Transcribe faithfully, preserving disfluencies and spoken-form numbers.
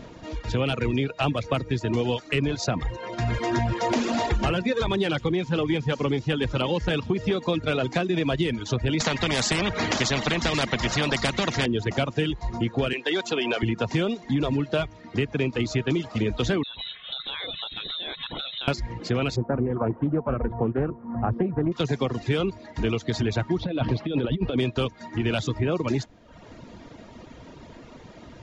Se van a reunir ambas partes de nuevo en el Sama. A las diez de la mañana comienza la Audiencia Provincial de Zaragoza el juicio contra el alcalde de Mayén, el socialista Antonio Asín, que se enfrenta a una petición de catorce años de cárcel y cuarenta y ocho de inhabilitación y una multa de treinta y siete mil quinientos euros. Se van a sentar en el banquillo para responder a seis delitos de corrupción de los que se les acusa en la gestión del ayuntamiento y de la sociedad urbanística.